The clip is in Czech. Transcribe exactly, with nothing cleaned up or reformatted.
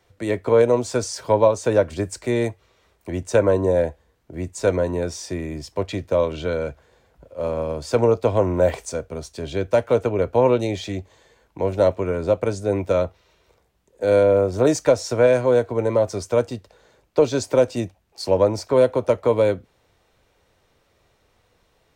jako jenom se schoval se jak vždycky, víceméně, víceméně si spočítal, že uh, se mu do toho nechce prostě, že takhle to bude pohodlnější, možná půjde za prezidenta. Uh, z hlediska svého jakoby nemá co ztratit. To, že ztratí Slovensko jako takové,